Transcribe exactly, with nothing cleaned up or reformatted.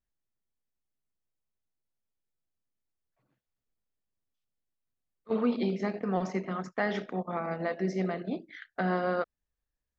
Oui, exactement. C'était un stage pour euh, la deuxième année. Euh,